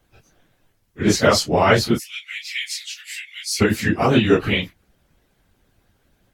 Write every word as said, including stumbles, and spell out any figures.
We discuss why Switzerland maintains conscription when so few other European